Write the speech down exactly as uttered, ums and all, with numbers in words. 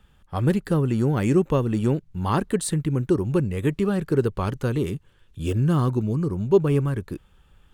அமெரிக்காவுலயும் ஐரோப்பாவுலயும் market sentiment ரொம்ப நெகட்டிவா இருக்கிறத பார்த்தாலே என்ன ஆகுமோன்னு ரொம்ப பயமா இருக்கு.